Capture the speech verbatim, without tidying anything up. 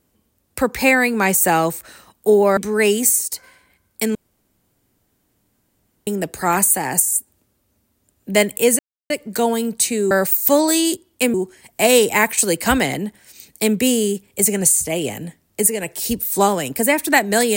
preparing myself or braced in the process, then is it going to fully, A, actually come in, and B, is it going to stay in? Is it going to keep flowing? Because after that million